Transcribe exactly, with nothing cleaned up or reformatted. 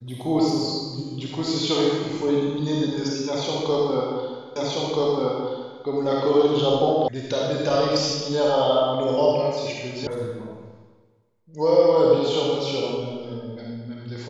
Du coup, c'est du, du coup, c'est sûr, il faut éliminer des destinations comme, euh, destinations comme, euh, comme la Corée, le Japon, des, ta- des tarifs similaires à l'Europe, hein, si je peux dire. Ouais, ouais, bien sûr, bien sûr. Même, même- même des fois.